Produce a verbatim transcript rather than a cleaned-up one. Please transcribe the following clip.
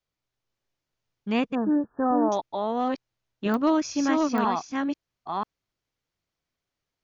寝て空想を予防しましょう。